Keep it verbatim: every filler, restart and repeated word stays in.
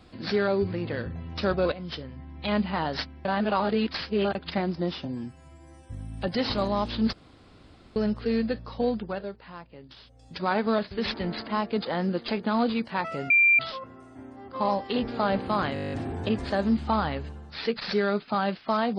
zero liter turbo engine, and has automatic transmission. Additional options will include the cold weather package, driver assistance package and the technology package. Call eight five five, eight seven five, six zero five five